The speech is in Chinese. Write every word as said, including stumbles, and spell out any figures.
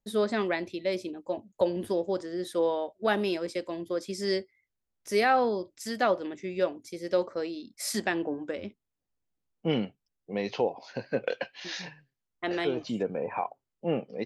说像软体类型的工工作，或者是说外面有一些工作，其实只要知道怎么去用，其实都可以事半功倍。嗯，没错，还蛮科技的美好。嗯，没